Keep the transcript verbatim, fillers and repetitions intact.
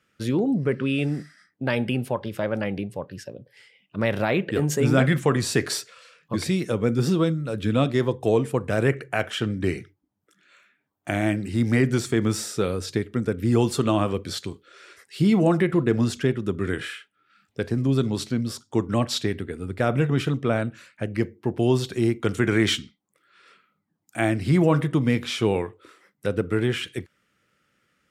assume between nineteen forty-five and nineteen forty-seven. Am I right yeah, in saying this is nineteen forty-six. Okay. You see, uh, when this is when uh, Jinnah gave a call for Direct Action Day. And he made this famous uh, statement that we also now have a pistol. He wanted to demonstrate to the British that Hindus and Muslims could not stay together. The Cabinet Mission Plan had give, proposed a confederation. And he wanted to make sure that the British